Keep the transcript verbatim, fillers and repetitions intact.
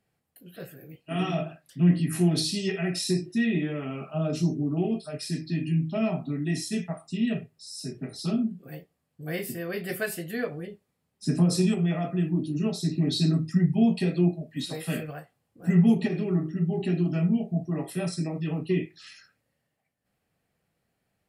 Tout à fait, oui. Ah, donc il faut aussi accepter, euh, un jour ou l'autre, accepter d'une part de laisser partir ces personnes. Oui, oui, c'est, oui des fois c'est dur, oui. C'est c'est dur, mais rappelez-vous toujours, c'est que c'est le plus beau cadeau qu'on puisse oui, leur faire. C'est vrai. Ouais. Plus beau cadeau, le plus beau cadeau d'amour qu'on peut leur faire, c'est leur dire, ok,